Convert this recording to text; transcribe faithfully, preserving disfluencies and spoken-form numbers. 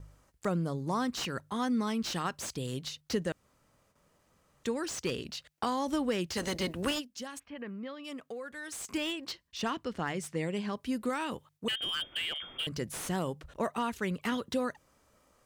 From the launch your online shop stage to the store stage, all the way to the did we just hit a million orders stage, Shopify's there to help you grow. Scented soap or offering outdoor